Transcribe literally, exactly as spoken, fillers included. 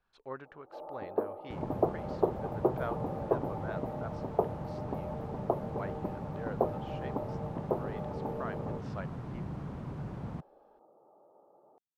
in order to explain how he, a priest, had been found in the head of a man fastened to his sleeve, and why he had dared thus shamelessly to parade his crime in the sight of people.